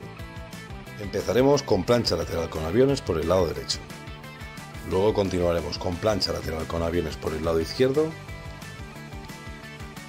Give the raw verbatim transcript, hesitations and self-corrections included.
Empezaremos con plancha lateral con aviones por el lado derecho. Luego continuaremos con plancha lateral con aviones por el lado izquierdo.